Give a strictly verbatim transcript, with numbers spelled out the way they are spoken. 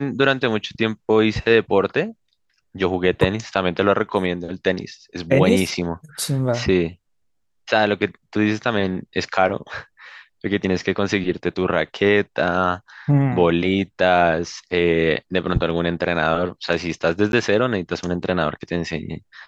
Durante mucho tiempo hice deporte. Yo jugué tenis, también te lo recomiendo el tenis. Es ¿Tenis? buenísimo. Chimba. Sí. O sea, lo que tú dices también es caro, porque tienes que conseguirte tu raqueta, Mm, bolitas, eh, de pronto algún entrenador. O sea, si estás desde cero, necesitas un entrenador que te enseñe